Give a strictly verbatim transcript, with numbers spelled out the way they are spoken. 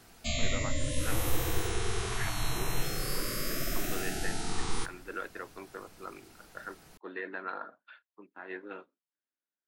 هيبقى بعد مثلا الحمد لله. أنا دلوقتي لو كنت مثلا دخلت الكلية اللي أنا كنت عايزها